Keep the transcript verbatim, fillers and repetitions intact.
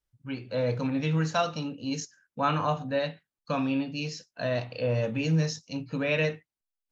re, uh, community recycling is one of the communities uh, uh, business incubated